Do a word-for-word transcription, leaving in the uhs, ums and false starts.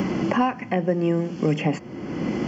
Park Avenue, Rochester.